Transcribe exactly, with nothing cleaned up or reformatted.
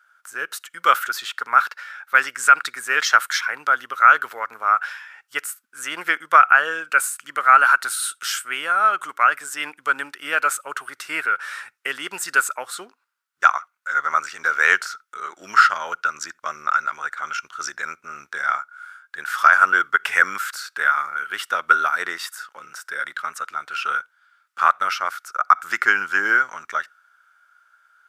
selbst überflüssig gemacht, weil die gesamte Gesellschaft scheinbar liberal geworden war. Jetzt sehen wir überall, das Liberale hat es schwer, global gesehen übernimmt eher das Autoritäre. Erleben Sie das auch so? Ja, äh, wenn man sich in der Welt äh, umschaut, dann sieht man einen amerikanischen Präsidenten, der den Freihandel bekämpft, der Richter beleidigt und der die transatlantische Partnerschaft abwickeln will und gleich